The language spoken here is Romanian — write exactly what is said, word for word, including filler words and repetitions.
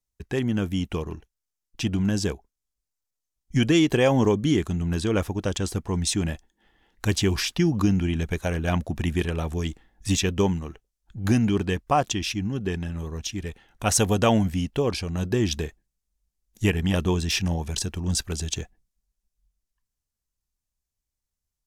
determină viitorul, ci Dumnezeu. Iudeii trăiau în robie când Dumnezeu le-a făcut această promisiune, căci eu știu gândurile pe care le am cu privire la voi, zice Domnul, gânduri de pace și nu de nenorocire, ca să vă dau un viitor și o nădejde. Ieremia douăzeci și nouă, versetul unsprezece.